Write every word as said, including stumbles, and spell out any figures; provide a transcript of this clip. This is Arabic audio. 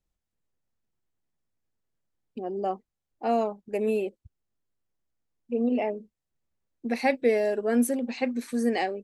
يلا. اه، جميل. جميل قوي. بحب رابنزل وبحب فوزن قوي.